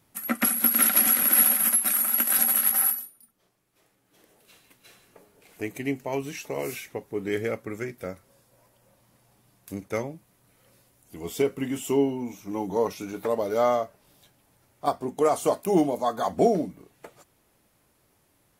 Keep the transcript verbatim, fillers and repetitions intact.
Tem que limpar os stories para poder reaproveitar. Então, se você é preguiçoso, não gosta de trabalhar, ah, procurar sua turma, vagabundo.